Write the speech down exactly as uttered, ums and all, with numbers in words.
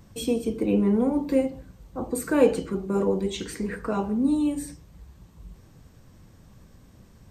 Все эти три минуты опускаете подбородочек слегка вниз.